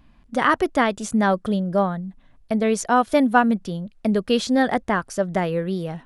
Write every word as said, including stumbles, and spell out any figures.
The appetite is now clean gone, and there is often vomiting and occasional attacks of diarrhea.